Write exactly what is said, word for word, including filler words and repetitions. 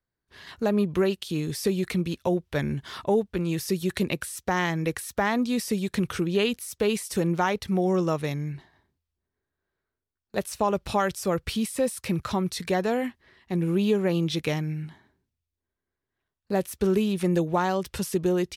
Let me break you so you can be open, open you so you can expand, expand you so you can create space to invite more love in. Let's fall apart so our pieces can come together and rearrange again. Let's believe in the wild possibilities